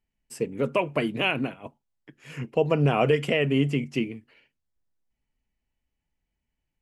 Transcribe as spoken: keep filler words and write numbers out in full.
เสร็จก็ต้องไปหน้าหนาวเพราะมันหนาวได้แค่นี้จริง